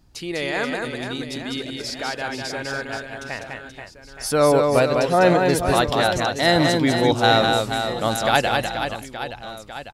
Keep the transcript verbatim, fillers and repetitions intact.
ten A M and you need to be at the skydiving center at ten. So, so by the time, by the time this podcast ends, we will have gone skydiving.